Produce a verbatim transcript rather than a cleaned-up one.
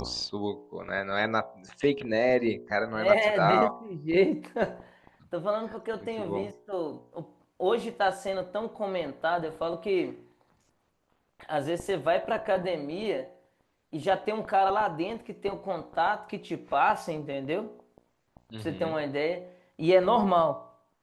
suco, né? Não é na... fake nerd, cara, não é, é natural. Desse jeito. Tô falando porque eu Muito tenho bom. visto... Hoje tá sendo tão comentado, eu falo que às vezes você vai pra academia e já tem um cara lá dentro que tem o contato que te passa, entendeu? Pra você ter Uhum. uma ideia. E é normal.